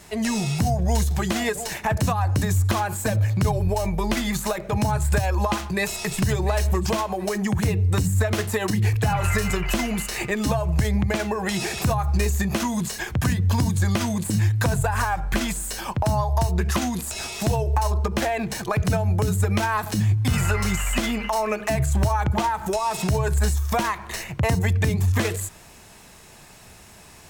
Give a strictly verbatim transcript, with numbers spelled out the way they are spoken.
And you gurus for years have taught this concept no one believes, like the monster at Loch Ness. It's real life for drama when you hit the cemetery. Thousands of tombs in loving memory. Darkness intrudes, precludes, eludes. Cause I have peace, all of the truths flow out the pen like numbers and math. Easily seen on an X Y graph. Wise words is fact, everything fits.